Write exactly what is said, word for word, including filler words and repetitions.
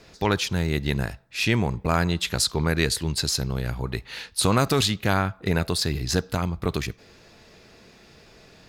Společné jediné. Šimon Plánička z komedie Slunce, seno, jahody. Co na to říká, i na to se jej zeptám, protože